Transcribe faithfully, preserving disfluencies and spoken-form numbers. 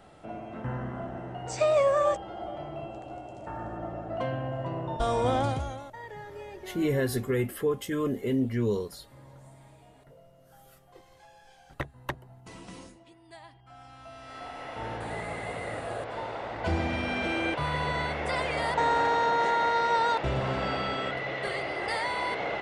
She has a great fortune in jewels.